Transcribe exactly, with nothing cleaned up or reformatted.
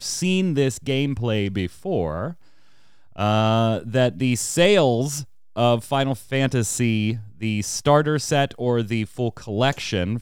seen this gameplay before, uh, that the sales of Final Fantasy, the starter set or the full collection